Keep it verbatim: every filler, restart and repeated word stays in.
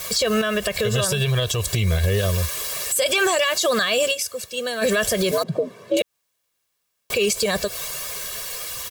Ešte máme také už len... sedem hráčov v tíme, hej, áno. sedem hráčov na ihrisku, v tíme máš dvadsaťjednotku. Keď ste na to...